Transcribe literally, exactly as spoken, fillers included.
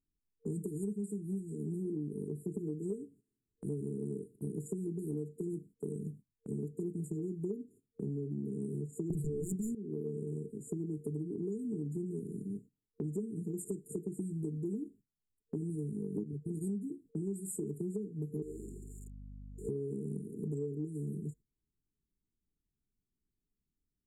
انت عارف مثلا انا هعمل الفتره الجايه اشتغل بقى على الثلاث الثلاث مشاريع دول، الشغل الزواجي والشغل التدريب اونلاين والجيم. الجيم خلاص كانت خطوه فيه جديه، وانا كان عندي ناس كذا بحاول ادور لها